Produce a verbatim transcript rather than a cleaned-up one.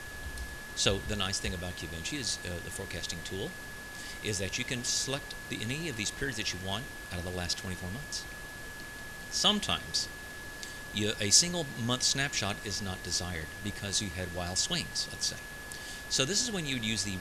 So the nice thing about DaVinci is uh, the forecasting tool is that you can select the, any of these periods that you want out of the last twenty-four months. Sometimes you, a single month snapshot is not desired because you had wild swings, let's say. So this is when you would use the